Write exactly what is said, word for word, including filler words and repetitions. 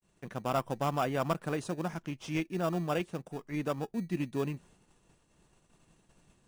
ka Barack Obama ayaa mar kale isaguna xaqiijiyay inaanu Mareykanku ciidamo u diri doonin